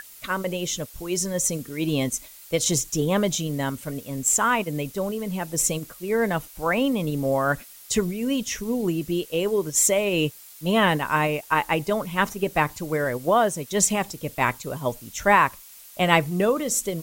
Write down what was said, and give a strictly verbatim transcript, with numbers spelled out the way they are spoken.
combination of poisonous ingredients that's just damaging them from the inside, and they don't even have the same clear enough brain anymore to really truly be able to say, man, I, I, I don't have to get back to where I was. I just have to get back to a healthy track. And I've noticed in